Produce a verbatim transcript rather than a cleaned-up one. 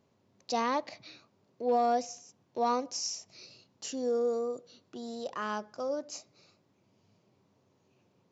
Jack was wants to be a good